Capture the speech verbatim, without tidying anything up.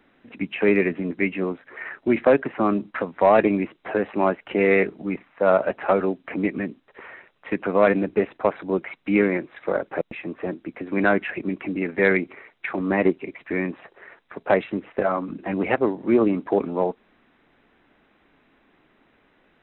to be treated as individuals. We focus on providing this personalised care with uh, a total commitment to providing the best possible experience for our patients, and because we know treatment can be a very traumatic experience for patients, um, and we have a really important role.